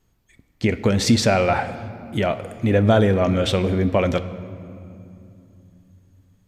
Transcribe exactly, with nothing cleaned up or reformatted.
kirkkojen sisällä ja niiden välillä on myös ollut hyvin paljon